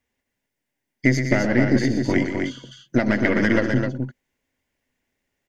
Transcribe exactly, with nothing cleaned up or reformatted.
Es padre de cinco hijos, la mayor de las mujeres.